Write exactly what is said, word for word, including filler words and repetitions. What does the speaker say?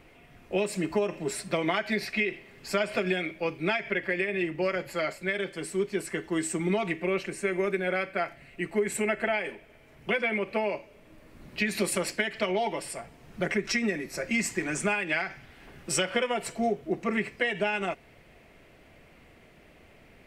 Osmi korpus dalmatinski, sastavljen od najprekaljenijih boraca s Neretve, Sutjeske, koji su mnogi prošli sve godine rata i koji su na kraju. Gledajmo to čisto s aspekta logosa, dakle činjenica, istine, znanja, za Hrvatsku u prvih pet dana